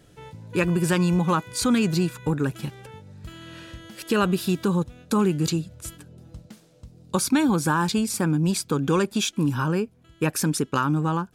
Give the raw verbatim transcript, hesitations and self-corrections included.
Jak bych za ní mohla co nejdřív odletět. Chtěla bych jí toho tolik říct. osmého září jsem místo do letištní haly, jak jsem si plánovala,